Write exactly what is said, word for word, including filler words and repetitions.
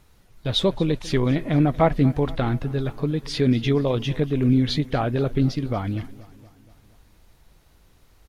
La sua collezione è una parte importante della collezione geologica dell'Università della Pennsylvania.